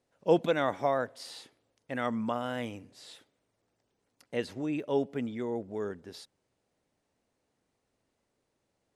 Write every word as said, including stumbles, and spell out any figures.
Open our hearts and our minds as we open your word this